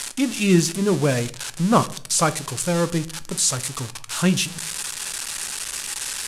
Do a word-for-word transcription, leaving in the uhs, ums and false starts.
It is, in a way, not psychical therapy, but psychical hygiene.